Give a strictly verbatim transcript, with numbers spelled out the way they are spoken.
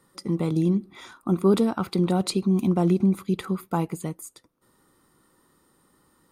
in Berlin und wurde auf dem dortigen Invalidenfriedhof beigesetzt.